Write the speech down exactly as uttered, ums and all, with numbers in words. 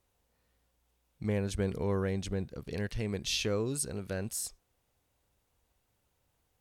management or arrangement of entertainment shows and events,